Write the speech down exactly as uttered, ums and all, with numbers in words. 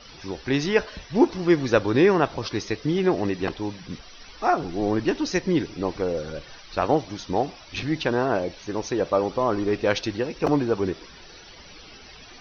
toujours plaisir. Vous pouvez vous abonner, on approche les sept mille, on est bientôt... Ah, on est bientôt sept mille, donc euh, ça avance doucement. J'ai vu qu'il y en a un euh, qui s'est lancé il n'y a pas longtemps, lui il a été acheté directement des abonnés.